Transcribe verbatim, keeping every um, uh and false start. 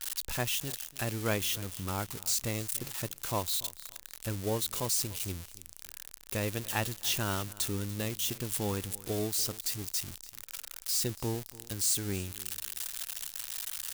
passionate adoration of Margaret Stanford had cost, and was costing him, gave an added charm to a nature devoid of all subtlety, simple and serene.